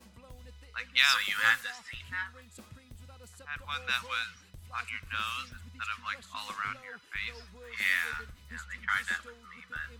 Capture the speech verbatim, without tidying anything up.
Like, yeah, you had to see that. Had one that was on your nose instead of like all around your face. Yeah, yeah, they tried that with me, but